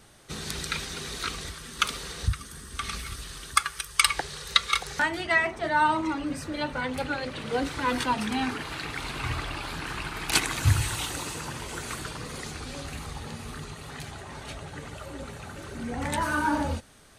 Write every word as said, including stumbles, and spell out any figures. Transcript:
हाँ जी गाइस, चलो हम बिस्मिल्लाह पान का पवित्र स्टार्ट करते हैं।